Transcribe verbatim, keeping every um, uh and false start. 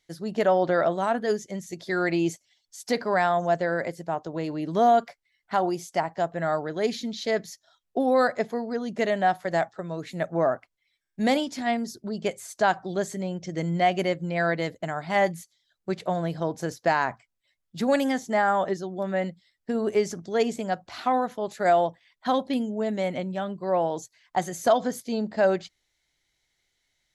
as we get older, a lot of those insecurities stick around, whether it's about the way we look, how we stack up in our relationships, or if we're really good enough for that promotion at work. Many times we get stuck listening to the negative narrative in our heads, which only holds us back. Joining us now is a woman who is blazing a powerful trail, helping women and young girls as a self-esteem coach